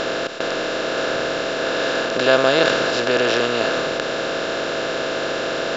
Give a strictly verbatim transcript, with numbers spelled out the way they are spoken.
для моих сбережений